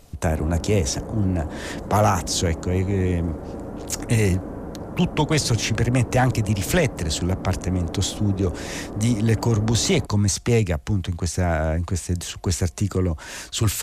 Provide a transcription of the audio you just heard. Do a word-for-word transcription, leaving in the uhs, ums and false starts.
Una chiesa, un palazzo, ecco, e, e, tutto questo ci permette anche di riflettere sull'appartamento studio di Le Corbusier, come spiega appunto in questa, in queste, su questo articolo sul